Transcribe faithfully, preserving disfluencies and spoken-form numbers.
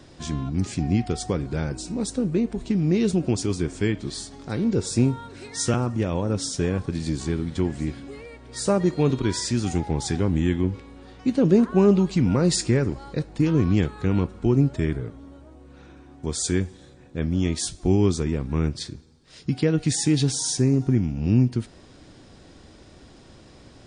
de infinitas qualidades, mas também porque, mesmo com seus defeitos, ainda assim, sabe a hora certa de dizer e de ouvir. Sabe quando preciso de um conselho amigo e também quando o que mais quero é tê-lo em minha cama por inteira. Você é minha esposa e amante e quero que seja sempre muito